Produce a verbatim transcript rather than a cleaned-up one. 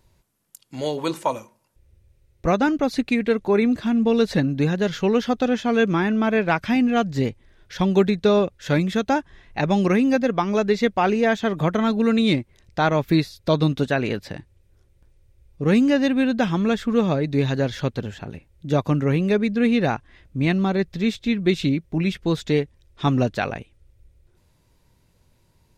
More will follow. প্রধান prosecutor Karim Khan বলেছেন দুই হাজার ষোলো সতেরো সালে মায়ানমারের রাখাইন রাজ্যে সংগঠিত সহিংসতা এবং রোহিঙ্গাদের বাংলাদেশে পালিয়ে আসার ঘটনাগুলো নিয়ে তার অফিস তদন্ত চালিয়েছে। রোহিঙ্গাদের বিরুদ্ধে হামলা শুরু হয় দুই হাজার সতেরো সালে, যখন রোহিঙ্গা বিদ্রোহীরা মিয়ানমারের ত্রিশটির বেশি পুলিশ পোস্টে হামলা চালায়।